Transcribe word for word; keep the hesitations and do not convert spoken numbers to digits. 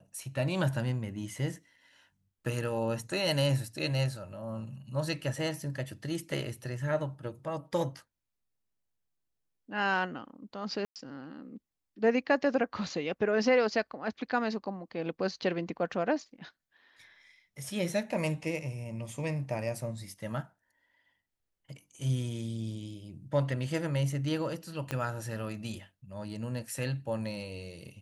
Si te animas también me dices, pero estoy en eso, estoy en eso, no, no sé qué hacer, estoy un cacho triste, estresado, preocupado, todo. Ah, no, entonces, ah, dedícate a otra cosa ya, pero en serio, o sea, como, explícame eso como que le puedes echar veinticuatro horas, ya. Sí, exactamente, eh, nos suben tareas a un sistema y ponte, mi jefe me dice, Diego, esto es lo que vas a hacer hoy día, ¿no? Y en un Excel pone